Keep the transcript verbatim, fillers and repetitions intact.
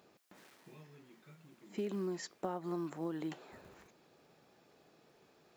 фильмы с павлом волей